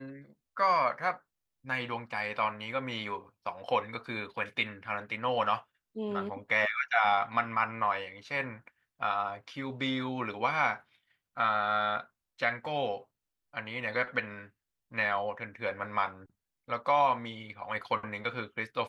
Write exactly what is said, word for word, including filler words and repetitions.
อืมก็ถ้าในดวงใจตอนนี้ก็มีอยู่สองคนก็คือควินตินทารันติโน่เนาะอืมหนังของแกก็จะมันๆหน่อยอย่างเช่นอ่าคิวบิลหรือว่าอ่าจังโก้อันนี้เนี่ยก็เป็นแนวเถื่อนๆมันๆแล้วก็มีของอีกคนหนึ่งก็คือคริสโต